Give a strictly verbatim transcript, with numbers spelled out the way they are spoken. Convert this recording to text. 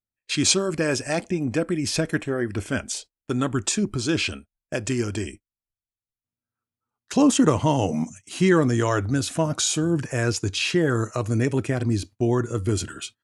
She served as Acting Deputy Secretary of Defense, the number two position at D O D. Closer to home, here on the yard, Miz Fox served as the chair of the Naval Academy's Board of Visitors.